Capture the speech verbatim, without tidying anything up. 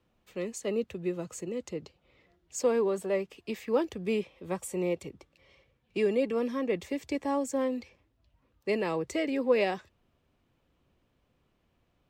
Friends, I need to be vaccinated. So I was like, if you want to be vaccinated, you need one hundred fifty thousand. Then I'll tell you where.